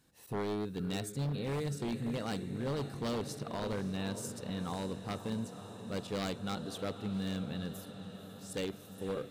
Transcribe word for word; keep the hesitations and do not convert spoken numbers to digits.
through the nesting area, so you can get like really close to all their nests and all the puffins, but you're like not disrupting them, and it's safe for